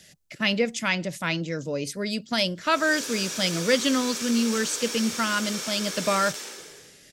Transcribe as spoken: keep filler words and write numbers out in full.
kind of trying to find your voice? Were you playing covers? Were you playing originals when you were skipping prom and playing at the bar?